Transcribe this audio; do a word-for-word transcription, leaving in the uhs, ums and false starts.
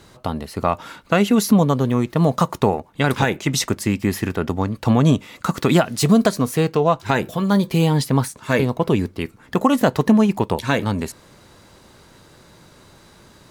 たんですが、代表質問などにおいても各党やはり厳しく追及するとともに、ともに各党いや自分たちの政党はこんなに提案してますというようなことを言っていく。でこれ実はとてもいいことなんです。はい